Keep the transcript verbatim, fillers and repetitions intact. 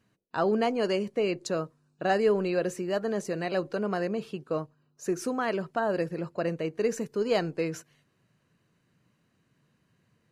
A un año de este hecho, Radio Universidad Nacional Autónoma de México se suma a los padres de los cuarenta y tres estudiantes